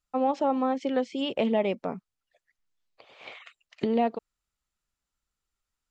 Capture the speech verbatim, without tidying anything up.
famosa, vamos a decirlo así, es la arepa. La, co-